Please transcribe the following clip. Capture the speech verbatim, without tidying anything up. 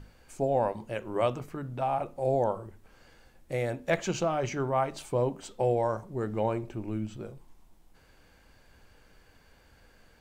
forum at rutherford dot org and exercise your rights, folks, or we're going to lose them.